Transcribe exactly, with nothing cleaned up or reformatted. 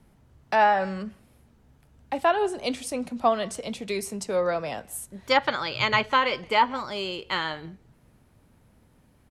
um, I thought it was an interesting component to introduce into a romance. Definitely. And I thought it definitely, um,